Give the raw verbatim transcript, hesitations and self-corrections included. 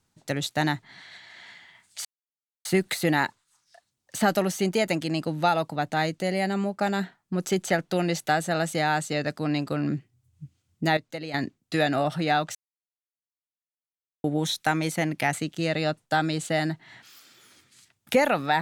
tänä syksynä. Sä oot ollut siinä tietenkin niin kuin valokuvataiteilijana mukana, mutta sitten sieltä tunnistaa sellaisia asioita kuin, niin kuin näyttelijän työn ohjauksen, puvustamisen, käsikirjoittamisen. Kerro vähän